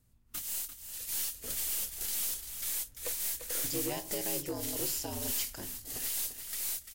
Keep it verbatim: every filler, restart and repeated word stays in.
девятый район, русалочка.